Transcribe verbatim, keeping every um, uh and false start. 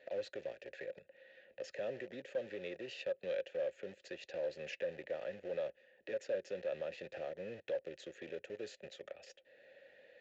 ausgeweitet werden. Das Kerngebiet von Venedig hat nur etwa fünfzigtausend ständige Einwohner. Derzeit sind an manchen Tagen doppelt so viele Touristen zu Gast.